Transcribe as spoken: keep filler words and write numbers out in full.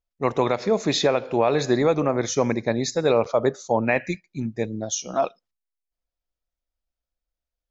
L'ortografia oficial actual es deriva d'una versió americanista de l'Alfabet Fonètic Internacional.